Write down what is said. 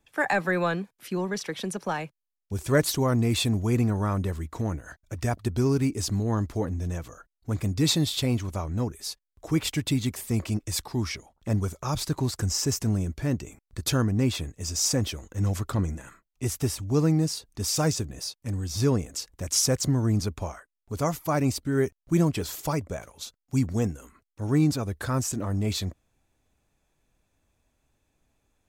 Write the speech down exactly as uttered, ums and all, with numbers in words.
For everyone, fuel restrictions apply. With threats to our nation waiting around every corner, adaptability is more important than ever. When conditions change without notice, quick strategic thinking is crucial. And with obstacles consistently impending, determination is essential in overcoming them. It's this willingness, decisiveness, and resilience that sets Marines apart. With our fighting spirit, we don't just fight battles, we win them. Marines are the constant our nation